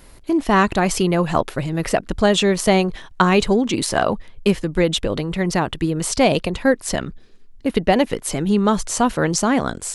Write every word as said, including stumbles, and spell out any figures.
In fact, I see no help for him except the pleasure of saying, "I told you so," if the bridge building turns out to be a mistake and hurts him. If it benefits him, he must suffer in silence.